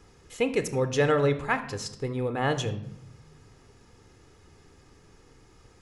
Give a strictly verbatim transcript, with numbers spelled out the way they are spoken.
I think it's more generally practiced than you imagine.